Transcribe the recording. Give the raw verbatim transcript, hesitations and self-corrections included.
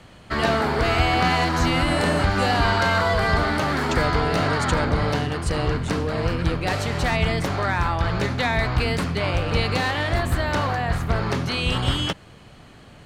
Nowhere to go. Trouble, yeah, there's trouble and it's headed your way. You got your tightest brow on your darkest day. You got an S O S from the D E